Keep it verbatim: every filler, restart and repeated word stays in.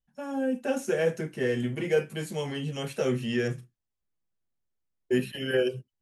Ai, tá certo, Kelly. Obrigado por esse momento de nostalgia. Deixa eu ver.